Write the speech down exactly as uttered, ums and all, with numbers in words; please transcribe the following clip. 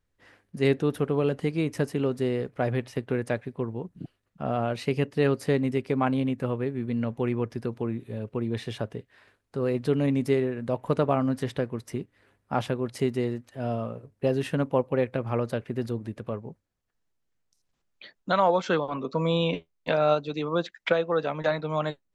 যেহেতু ছোটবেলা থেকে ইচ্ছা ছিল যে প্রাইভেট সেক্টরে চাকরি করব, আর সেক্ষেত্রে হচ্ছে নিজেকে মানিয়ে নিতে হবে বিভিন্ন পরিবর্তিত পরি- আহ, পরিবেশের সাথে। তো এর জন্যই নিজের দক্ষতা বাড়ানোর চেষ্টা করছি। আশা করছি যে গ্র্যাজুয়েশনের পরপরই একটা ভালো চাকরিতে যোগ দিতে পারবো। না না, অবশ্যই বন্ধু, তুমি আহ, যদি এভাবে ট্রাই করো, যে আমি জানি তুমি অনেক